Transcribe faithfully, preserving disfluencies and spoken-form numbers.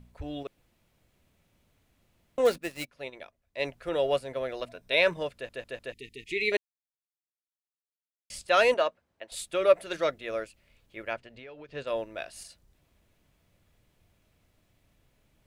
cool. Kuno was busy cleaning up, and Kuno wasn't going to lift a damn hoof to, to, to, to, to, to she'd even stallioned up and stood up to the drug dealers. He would have to deal with his own mess.